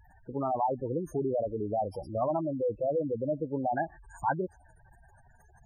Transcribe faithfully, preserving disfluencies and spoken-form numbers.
இதுக்குண்டான வாய்ப்புகளும் கூடி வரக்கூடியதாக இருக்கும். கவனம் என்பது தேவை. இந்த தினத்துக்குண்டான அது